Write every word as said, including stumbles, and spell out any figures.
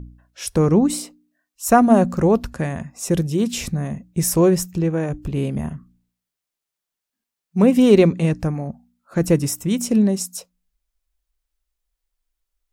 что Русь – самое кроткое, сердечное и совестливое племя. Мы верим этому, хотя действительность